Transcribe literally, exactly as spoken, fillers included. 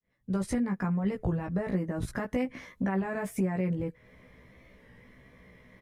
Dozenaka molekula berri dauzkate galaraziaren lekuan.